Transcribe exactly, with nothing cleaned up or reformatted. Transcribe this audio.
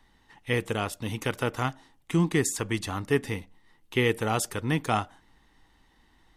اعتراض نہیں کرتا تھا کیونکہ سبھی جانتے تھے کہ اعتراض کرنے کا